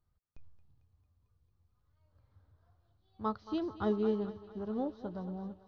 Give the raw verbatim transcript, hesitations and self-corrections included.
максим аверин вернулся домой